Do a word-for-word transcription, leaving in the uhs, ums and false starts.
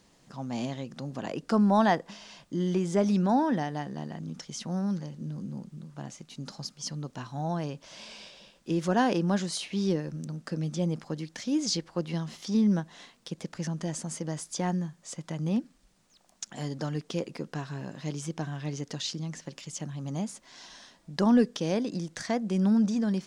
grand-mère. Et donc voilà. Et comment la, les aliments, la, la, la, la nutrition, la, nos, nos, nos, voilà, c'est une transmission de nos parents. Et, et voilà. Et moi, je suis euh, donc comédienne et productrice. J'ai produit un film qui était présenté à Saint-Sébastien cette année, euh, dans lequel, que par, euh, réalisé par un réalisateur chilien qui s'appelle Christian Jiménez, dans lequel il traite des non-dits dans les